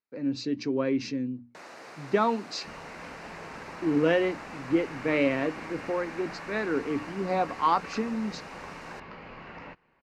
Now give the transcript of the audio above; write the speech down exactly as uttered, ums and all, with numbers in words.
in a situation, don't let it get bad before it gets better. If you have options,